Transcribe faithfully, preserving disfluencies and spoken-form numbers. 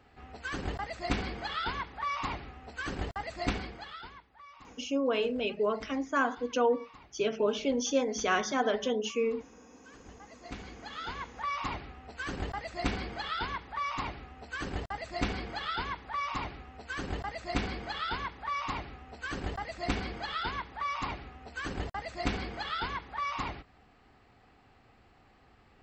区为美国堪萨斯州杰佛逊县辖下的镇区。